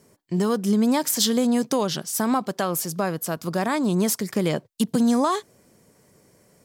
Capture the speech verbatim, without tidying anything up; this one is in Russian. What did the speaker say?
Да вот для меня, к сожалению, тоже. Сама пыталась избавиться от выгорания несколько лет. И поняла,